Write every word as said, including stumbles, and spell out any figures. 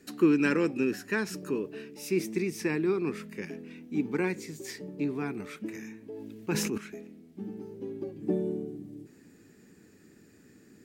народную сказку «Сестрица Аленушка и братец Иванушка». Послушай.